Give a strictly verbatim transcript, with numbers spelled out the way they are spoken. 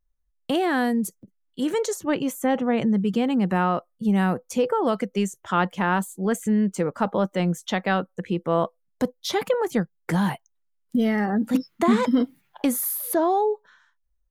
And even just what you said right in the beginning about, you know, take a look at these podcasts, listen to a couple of things, check out the people, but check in with your gut. Yeah. Like that is so